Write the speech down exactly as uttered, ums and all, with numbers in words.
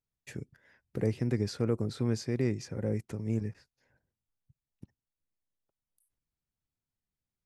Yo- Pero hay gente que solo consume series y se habrá visto miles.